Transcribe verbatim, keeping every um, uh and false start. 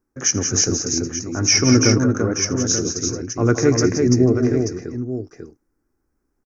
Correctional Facility and Shawnagon Correctional Facility are located in Wallkill.